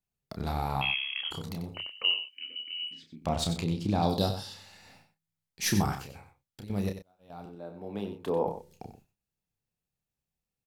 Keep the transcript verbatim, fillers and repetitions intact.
la ricordiamo, scomparso anche Niki Lauda, Schumacher. Prima di arrivare al momento